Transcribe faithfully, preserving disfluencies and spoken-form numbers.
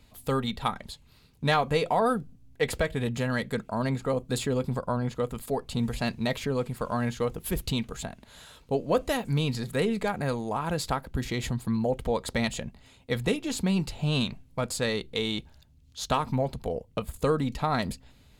thirty times. Now, they are expected to generate good earnings growth. This year looking for earnings growth of fourteen percent. Next year looking for earnings growth of fifteen percent. But what that means is they've gotten a lot of stock appreciation from multiple expansion. If they just maintain, let's say, a stock multiple of thirty times,